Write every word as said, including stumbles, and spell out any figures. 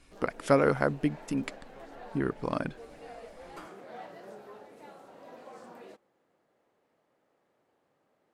Blackfellow have big tink, he replied.